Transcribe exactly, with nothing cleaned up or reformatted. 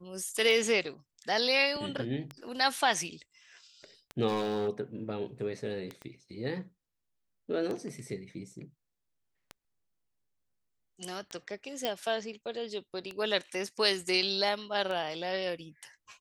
Vamos tres cero. Dale un r- Ujú. una fácil. No, te, vamos, te voy a hacer difícil, ¿ya? Bueno, no sé si sea difícil. No, toca que sea fácil para yo poder igualarte después de la embarrada de la de ahorita.